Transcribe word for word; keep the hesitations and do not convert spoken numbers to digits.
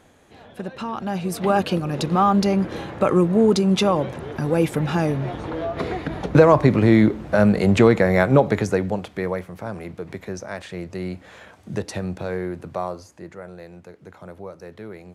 For the partner who's working on a demanding but rewarding job away from home. There are people who um, enjoy going out, not because they want to be away from family, but because actually the, the tempo, the buzz, the adrenaline, the, the kind of work they're doing